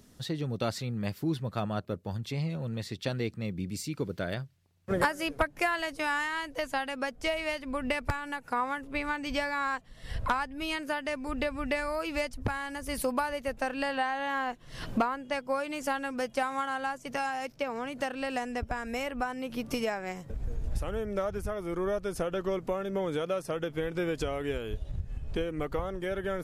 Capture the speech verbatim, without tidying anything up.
से जो मुतासिरीन महफूज मकामात पर पहुंचे हैं उनमें से चंद एक ने बीबीसी को बताया, ਅਸੀਂ ਪੱਕੇ ਵਾਲੇ ਚ ਆਇਆ ਤੇ ਸਾਡੇ ਬੱਚੇ ਹੀ ਵਿੱਚ ਬੁੱਢੇ ਪਾਣ ਖਾਵਣ ਪੀਵਣ ਦੀ ਜਗ੍ਹਾ ਆਦਮੀ ਹਨ ਸਾਡੇ ਬੁੱਢੇ ਬੁੱਢੇ ਉਹ ਹੀ ਵਿੱਚ ਪਾਣ ਅਸੀਂ ਸਵੇਰ ਦੇ ਤੇ ਤਰਲੇ ਲੈ ਰਹੇ ਬੰਦ ਤੇ ਕੋਈ ਨਹੀਂ ਸਾਨੂੰ ਬਚਾਉਣ ਵਾਲਾ ਸੀ ਤਾਂ ਇੱਥੇ ਹੁਣ ਹੀ ਤਰਲੇ ਲੈਂਦੇ ਪਏ ਮਿਹਰਬਾਨੀ ਕੀਤੀ ਜਾਵੇ ਸਾਨੂੰ ਇਮਦਾਦ ਦੀ ਸਖਤ ਜ਼ਰੂਰਤ ਹੈ ਸਾਡੇ ਕੋਲ ਪਾਣੀ ਬਹੁਤ ਜ਼ਿਆਦਾ ਸਾਡੇ ਪਿੰਡ ਦੇ ਵਿੱਚ ਆ ਗਿਆ ਹੈ ਤੇ ਮਕਾਨ ਗਿਰ ਗਏ